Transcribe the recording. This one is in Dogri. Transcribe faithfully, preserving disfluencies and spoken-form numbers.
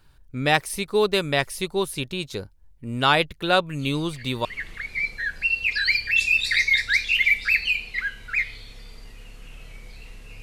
मैक्सिको दे मैक्सिको सिटी च नाइटक्लब न्यूज़ डिवाइस